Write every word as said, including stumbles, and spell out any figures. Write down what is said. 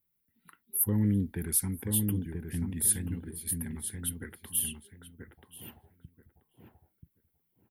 Fue un interesante Fue un estudio interesante en diseño de sistemas expertos.